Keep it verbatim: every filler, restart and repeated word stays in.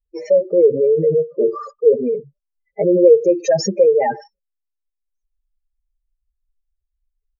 y gwenyn yn y cwch gwenyn, yn enwedig dros y gaeaf.